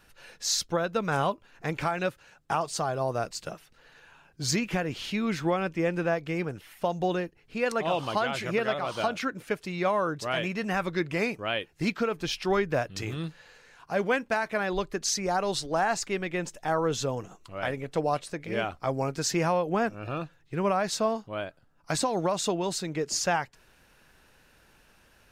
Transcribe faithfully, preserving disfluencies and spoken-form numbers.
spread them out, and kind of outside all that stuff. Zeke had a huge run at the end of that game and fumbled it. He had like a oh hundred. He had like one hundred fifty yards, right. and he didn't have a good game. Right. He could have destroyed that team. Mm-hmm. I went back and I looked at Seattle's last game against Arizona. Right. I didn't get to watch the game. Yeah. I wanted to see how it went. Uh-huh. You know what I saw? What? I saw Russell Wilson get sacked.